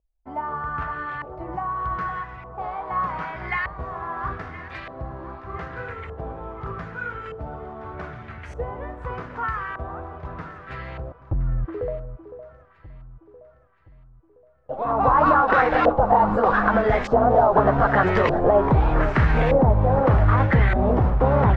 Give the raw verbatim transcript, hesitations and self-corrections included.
Why y'all worried about what I do? I'ma let y'all know what the fuck I'm doing. Like, they like, yo, I grind.